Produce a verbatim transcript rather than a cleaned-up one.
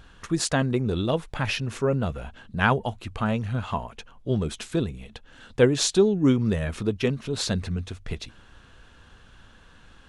Notwithstanding the love-passion for another now occupying her heart, almost filling it, there is still room there for the gentler sentiment of pity.